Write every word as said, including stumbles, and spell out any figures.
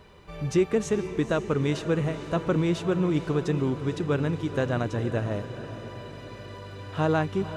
ਜੇਕਰ ਸਿਰਫ ਪਿਤਾ ਪਰਮੇਸ਼ਵਰ ਹੈ ਤਾਂ ਪਰਮੇਸ਼ਵਰ ਨੂੰ ਇਕਵਚਨ ਰੂਪ ਵਿੱਚ ਵਰਣਨ ਕੀਤਾ ਜਾਣਾ ਚਾਹੀਦਾ ਹੈ। ਹਾਲਾਂਕਿ